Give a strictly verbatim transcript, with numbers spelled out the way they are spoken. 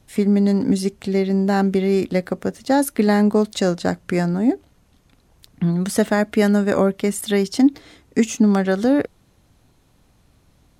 filminin müziklerinden biriyle kapatacağız. Glenn Gould çalacak piyanoyu. Bu sefer piyano ve orkestra için üç numaralı